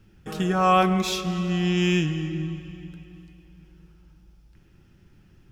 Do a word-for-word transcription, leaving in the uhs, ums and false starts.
양식